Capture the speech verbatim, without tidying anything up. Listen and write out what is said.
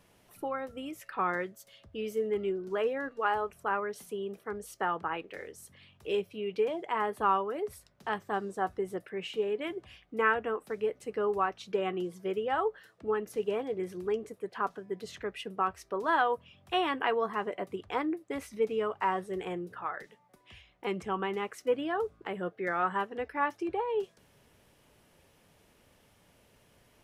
four of these cards using the new Layered Wildflower scene from Spellbinders. If you did, as always, a thumbs up is appreciated. Now don't forget to go watch Danny's video. Once again, it is linked at the top of the description box below, and I will have it at the end of this video as an end card. Until my next video, I hope you're all having a crafty day.